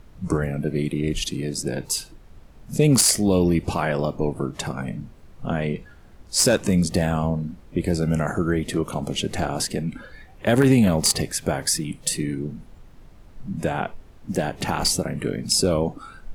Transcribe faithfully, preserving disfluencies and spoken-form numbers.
brand of A D H D is that things slowly pile up over time. I set things down because I'm in a hurry to accomplish a task, and everything else takes backseat to that that task that I'm doing. So